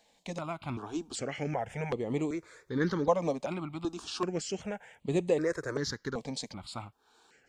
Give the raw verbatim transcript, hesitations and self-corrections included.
كده لا كان رهيب بصراحه. هم عارفين هم بيعملوا ايه، لان انت مجرد ما بتقلب البيضه دي في الشوربه السخنه بتبدا ان هي تتماسك كده وتمسك نفسها.